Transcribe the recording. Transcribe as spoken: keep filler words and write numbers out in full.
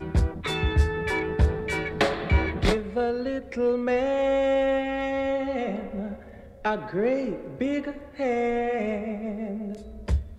Give a little man a great big hand.